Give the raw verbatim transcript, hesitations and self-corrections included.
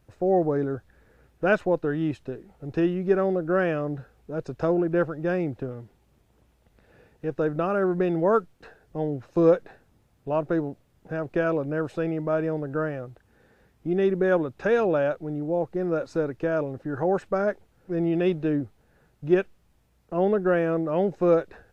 a four-wheeler, that's what they're used to. Until you get on the ground, that's a totally different game to them. If they've not ever been worked on foot, a lot of people have cattle and never seen anybody on the ground. You need to be able to tell that when you walk into that set of cattle. And if you're horseback, then you need to get on the ground, on foot,